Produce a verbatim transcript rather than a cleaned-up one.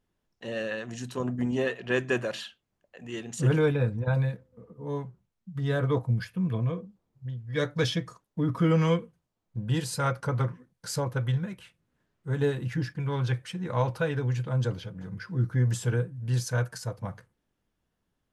E, vücut onu bünye reddeder diyelimsek. Öyle öyle. Yani o bir yerde okumuştum da onu. Bir- Yaklaşık uykunu bir saat kadar kısaltabilmek öyle iki üç günde olacak bir şey değil. altı ayda vücut anca alışabiliyormuş. Uykuyu bir süre bir saat kısaltmak.